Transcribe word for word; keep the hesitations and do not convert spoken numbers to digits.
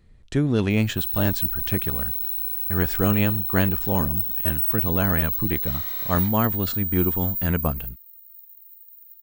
Two liliaceous plants in particular, Erythronium grandiflorum and Fritillaria pudica, are marvelously beautiful and abundant.